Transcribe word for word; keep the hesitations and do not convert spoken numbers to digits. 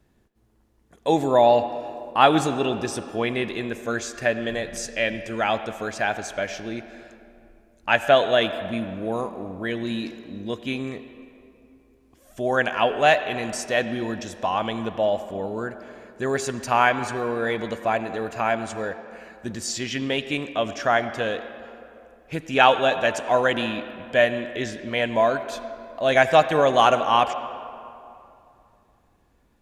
Overall, I was a little disappointed in the first ten minutes and throughout the first half especially. I felt like we weren't really looking for an outlet, and instead we were just bombing the ball forward. There were some times where we were able to find it. There were times where the decision-making of trying to hit the outlet that's already been is man-marked. Like, I thought there were a lot of options.